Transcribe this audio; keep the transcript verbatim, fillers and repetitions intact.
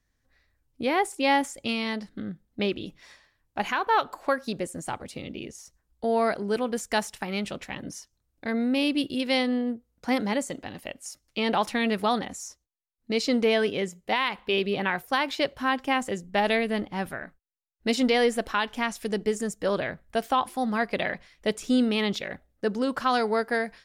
Yes, yes, and hmm, maybe. But how about quirky business opportunities or little discussed financial trends, or maybe even plant medicine benefits and alternative wellness? Mission Daily is back, baby, and our flagship podcast is better than ever. Mission Daily is the podcast for the business builder, the thoughtful marketer, the team manager, the blue-collar worker,